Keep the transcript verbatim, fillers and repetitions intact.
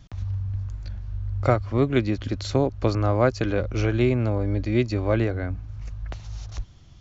как выглядит лицо познавателя желейного медведя валеры